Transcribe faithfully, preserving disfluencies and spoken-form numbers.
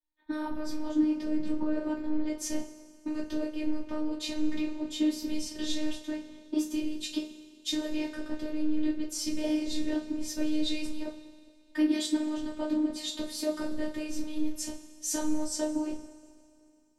А возможно и то, и другое в одном лице. В итоге мы получим гремучую смесь жертвы, истерички, человека, который не любит себя и живет не своей жизнью. Конечно, можно подумать, что все когда-то изменится, само собой.